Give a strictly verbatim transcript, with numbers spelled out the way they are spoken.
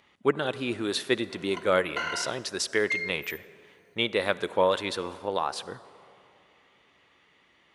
Would not he who is fitted to be a guardian, besides the spirited nature, need to have the qualities of a philosopher?